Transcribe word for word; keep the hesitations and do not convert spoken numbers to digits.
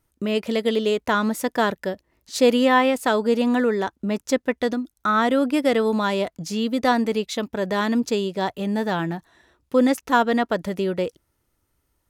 മേഖലകളിലെ താമസക്കാർക്ക് ശരിയായ സൗകര്യങ്ങളുള്ള മെച്ചപ്പെട്ടതും ആരോഗ്യകരവുമായ ജീവിതാന്തരീക്ഷം പ്രദാനം ചെയ്യുക എന്നതാണ് പുനഃസ്ഥാപന പദ്ധതിയുടെ